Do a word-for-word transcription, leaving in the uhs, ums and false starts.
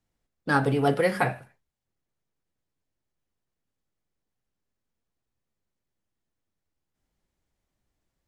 No, pero igual por el hardcore.